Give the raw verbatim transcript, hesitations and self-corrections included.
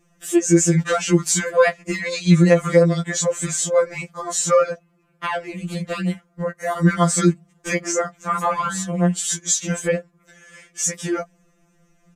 Fils de Saint-Ange au-dessus, ouais, et lui, il voulait vraiment que son fils soit né en sol américain, ouais, même en sol texan. Ce qu'il a fait, c'est qu'il a